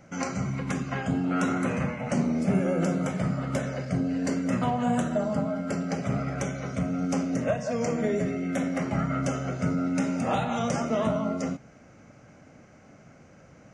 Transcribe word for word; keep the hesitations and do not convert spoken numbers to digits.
That's okay, I must know.